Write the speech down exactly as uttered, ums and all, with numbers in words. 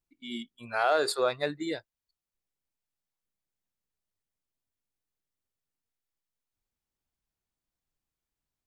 y, y nada, eso daña el día.